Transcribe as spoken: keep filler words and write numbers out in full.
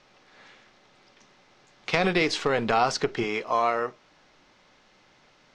Candidates for endoscopy are